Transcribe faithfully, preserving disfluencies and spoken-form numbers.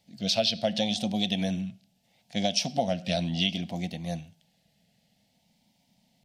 그 사십팔 장에서도 보게 되면 그가 축복할 때 한 얘기를 보게 되면